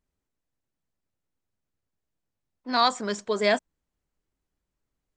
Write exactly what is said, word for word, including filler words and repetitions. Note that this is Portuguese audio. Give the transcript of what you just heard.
Nossa, meu esposo é assim.